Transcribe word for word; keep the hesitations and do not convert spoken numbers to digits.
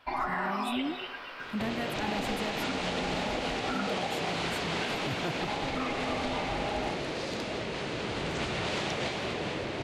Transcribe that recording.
Reisen und dann ganz anders und selbst in Deutschland.